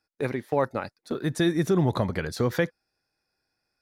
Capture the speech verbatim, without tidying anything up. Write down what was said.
every fortnight. So it's a, it's a little more complicated. So effect.